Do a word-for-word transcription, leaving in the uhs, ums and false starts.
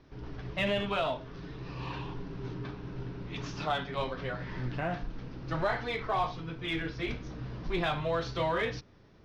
And then Will, it's time to go over here. Okay. Directly across from the theater seats, we have more storage.